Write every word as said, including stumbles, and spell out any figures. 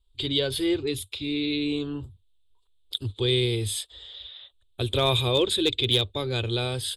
quería hacer es que, pues, al trabajador se le quería pagar las,